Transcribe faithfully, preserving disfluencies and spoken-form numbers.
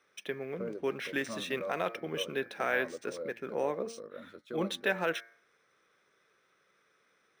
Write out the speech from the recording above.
Bestimmungen wurden schließlich in anatomischen Details des Mittelohres und der Halsschlagader